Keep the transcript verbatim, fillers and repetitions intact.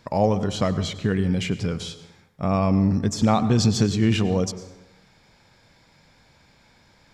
all of their cybersecurity initiatives. Um, it's not business as usual. It's